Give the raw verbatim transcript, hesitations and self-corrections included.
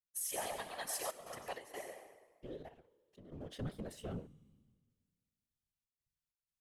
Si hay imaginación, ¿te parece? Claro, tiene mucha imaginación.